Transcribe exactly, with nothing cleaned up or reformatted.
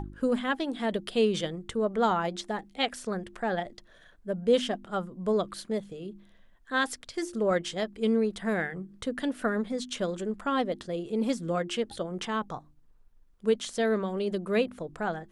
who, having had occasion to oblige that excellent prelate, the Bishop of Bullocksmithy, asked his lordship in return to confirm his children privately in his lordship's own chapel, which ceremony the grateful prelate